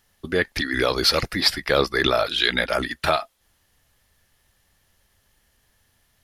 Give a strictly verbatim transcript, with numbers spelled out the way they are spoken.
de actividades artísticas de la Generalitat.